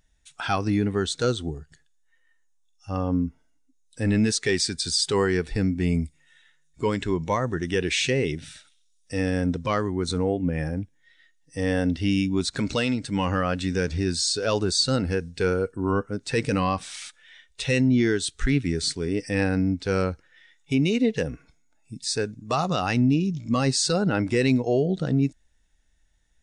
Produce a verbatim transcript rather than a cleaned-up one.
how the universe does work. Um, and in this case, it's a story of him being going to a barber to get a shave. And the barber was an old man. And he was complaining to Maharaji that his eldest son had uh, r- taken off ten years previously, and uh, he needed him. He said, Baba, I need my son. I'm getting old. I need...